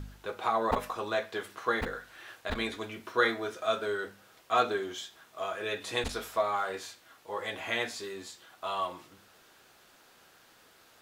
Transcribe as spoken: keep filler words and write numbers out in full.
the power of collective prayer. That means when you pray with other others, uh, it intensifies or enhances um,